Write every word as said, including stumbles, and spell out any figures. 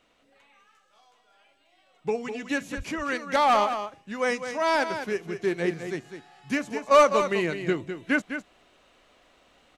But when you get secure in God, you ain't trying to fit within A to Z. This what other men do. This, this